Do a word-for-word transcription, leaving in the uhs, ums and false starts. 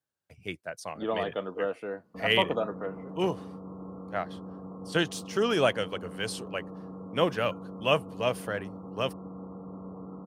I hate that song. You don't like Under Pressure? I fuck with Under Pressure. Ooh, gosh. So it's truly like a like a visceral, like no joke. Love, love Freddie. Love